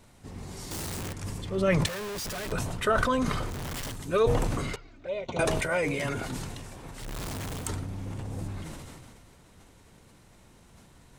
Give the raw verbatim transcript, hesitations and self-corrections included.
Suppose I can turn this tight with the truckling? Nope. Back, have to try again.